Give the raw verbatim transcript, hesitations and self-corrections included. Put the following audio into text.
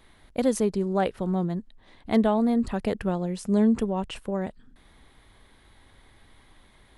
It is a delightful moment, and all Nantucket dwellers learn to watch for it.